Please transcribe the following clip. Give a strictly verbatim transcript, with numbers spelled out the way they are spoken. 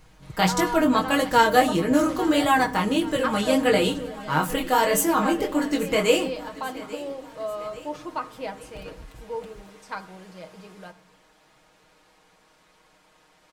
கஷ்டப்படும் மக்களுக்காக இருநூறுக்கும் மேலான தண்ணீர் பெறும் மையங்களை ஆப்பிரிக்க அரசு அமைத்து கொடுத்து விட்டதே. পশু পাখি আছে, গরু ছাগল যেগুলো